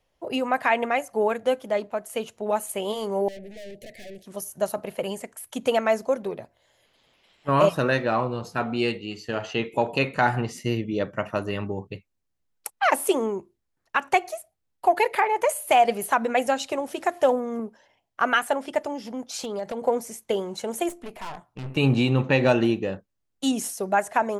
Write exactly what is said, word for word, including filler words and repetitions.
E uma carne mais gorda, que daí pode ser tipo o acém ou alguma outra carne que você, da sua preferência que que tenha mais gordura. É, Nossa, legal, não sabia disso. Eu achei que qualquer carne servia para fazer hambúrguer. assim, até que qualquer carne até serve, sabe? Mas eu acho que não fica tão. A massa não fica tão juntinha, tão consistente. Eu não sei explicar. Entendi, não pega liga. Isso, basicamente.